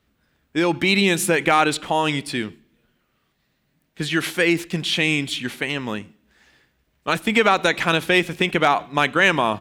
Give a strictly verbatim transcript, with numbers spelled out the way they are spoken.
The obedience that God is calling you to. Because your faith can change your family. When I think about that kind of faith, I think about my grandma.